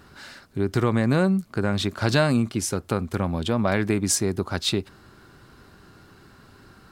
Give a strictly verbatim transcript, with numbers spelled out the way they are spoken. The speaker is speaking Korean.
그리고 드럼에는 그 당시 가장 인기 있었던 드러머죠. 마일 데이비스에도 같이